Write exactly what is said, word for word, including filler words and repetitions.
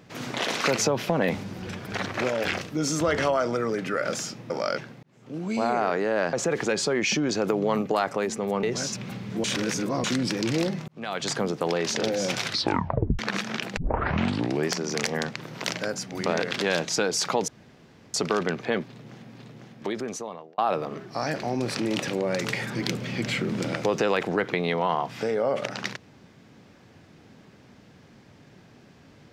That's so funny. Well, this is like how I literally dress alive. Weird. Wow, yeah. I said it because I saw your shoes had the one black lace and the one lace. What? Shoes in here? No, it just comes with the laces. Yeah. Laces in here. That's weird. But yeah, it's, uh, it's called Suburban Pimp. We've been selling a lot of them. I almost need to like take a picture of that. Well, they're like ripping you off. They are.